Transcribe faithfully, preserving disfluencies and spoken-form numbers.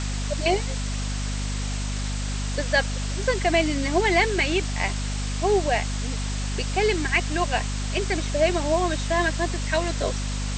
بالضبط، خصوصًا كمان إن هو لمّا يبقى هو م بيتكلّم معاك لغة أنت مش فاهمها وهو مش فاهمك، فأنتم تحاولوا تتواصلوا